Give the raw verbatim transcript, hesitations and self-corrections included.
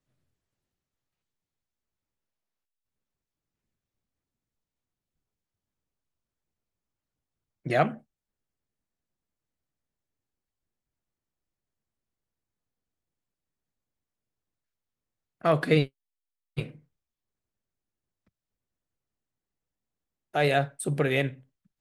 ¿Ya? Ah, ok. Ah, ya, súper bien.